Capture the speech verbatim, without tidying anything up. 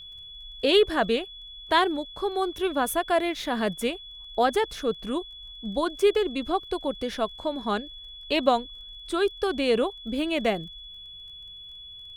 এইভাবে, তাঁর মুখ্যমন্ত্রী ভাসাকারের সাহায্যে অজাতশত্রু বজ্জীদের বিভক্ত করতে সক্ষম হন এবং চৈত্যদেরও ভেঙে দেন।